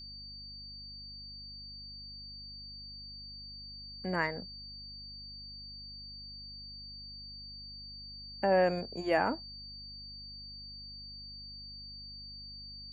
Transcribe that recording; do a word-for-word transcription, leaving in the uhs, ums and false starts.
Nein. Ähm, ja.